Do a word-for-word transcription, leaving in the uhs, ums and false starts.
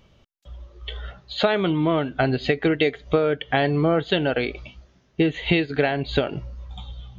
Simon Munn, the security expert and mercenary, is his grandson.